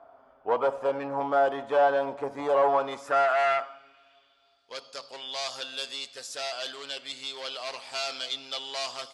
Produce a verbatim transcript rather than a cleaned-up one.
وبث منهما رجالا كثيرا ونساء واتقوا الله الذي تساءلون به والأرحام إن الله